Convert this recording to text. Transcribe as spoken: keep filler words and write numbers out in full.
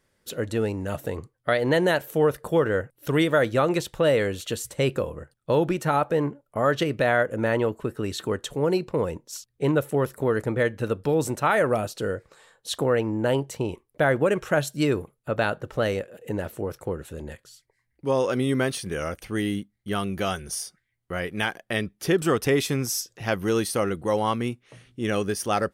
are doing nothing. All right, and then that fourth quarter, three of our youngest players just take over. Obi Toppin, R J Barrett, Emmanuel Quickley scored twenty points in the fourth quarter compared to the Bulls' entire roster scoring nineteen. Barry, what impressed you about the play in that fourth quarter for the Knicks? Well, I mean, you mentioned it, our three young guns, right? Now, and Tibbs' rotations have really started to grow on me, you know, this latter